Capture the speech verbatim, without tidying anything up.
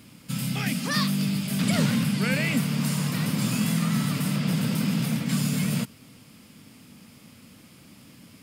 Fight! Ready?